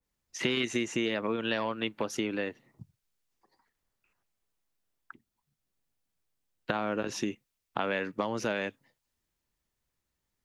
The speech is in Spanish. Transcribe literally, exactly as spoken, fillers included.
Sí, sí, sí, un león imposible, la verdad sí. A ver, vamos a ver.